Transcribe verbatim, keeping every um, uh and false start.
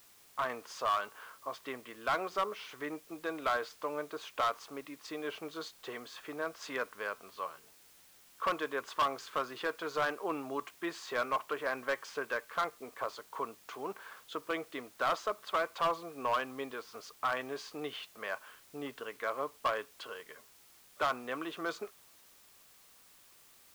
einzahlen, aus dem die langsam schwindenden Leistungen des staatsmedizinischen Systems finanziert werden sollen. Konnte der Zwangsversicherte seinen Unmut bisher noch durch einen Wechsel der Krankenkasse kundtun, so bringt ihm das ab zweitausendneun mindestens eines nicht mehr: niedrigere Beiträge. Dann nämlich müssen